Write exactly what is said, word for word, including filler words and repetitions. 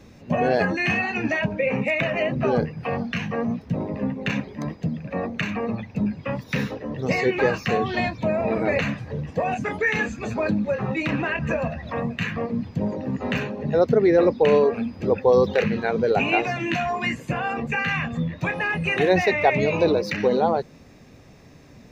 Yeah. No sé qué hacer. El otro video lo puedo, lo puedo terminar de la casa. Mira ese camión de la escuela.